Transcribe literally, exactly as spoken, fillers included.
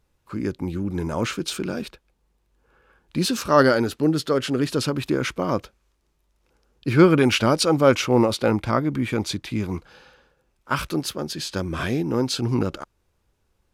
Kuirten Juden in Auschwitz vielleicht? Diese Frage eines bundesdeutschen Richters habe ich dir erspart. Ich höre den Staatsanwalt schon aus deinen Tagebüchern zitieren. achtundzwanzigster Mai neunzehnhundertacht.